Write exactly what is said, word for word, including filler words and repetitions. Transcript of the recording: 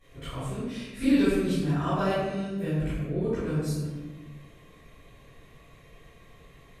betroffen. Viele dürfen nicht mehr arbeiten, werden bedroht oder müssen